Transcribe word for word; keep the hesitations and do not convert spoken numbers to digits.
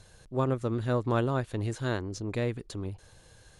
One of them held my life in his hands and gave it to me.